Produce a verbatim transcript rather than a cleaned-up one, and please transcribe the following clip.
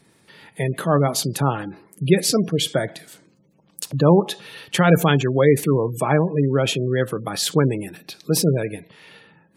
and carve out some time. Get some perspective. Don't try to find your way through a violently rushing river by swimming in it. Listen to that again.